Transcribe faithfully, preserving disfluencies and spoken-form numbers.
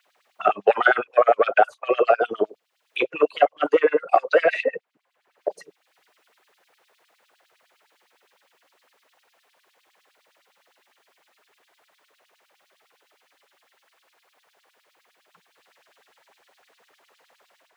বনায়ন করা বা গাছপালা লাগানো, এগুলো কি আপনাদের আওতায় আসে?